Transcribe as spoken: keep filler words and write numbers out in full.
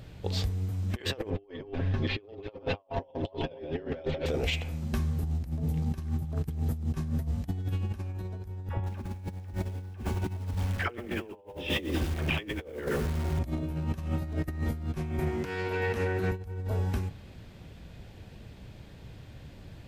Here's how to avoid if you look up power problems having your battery finished. Cutting field off sheath, complete failure.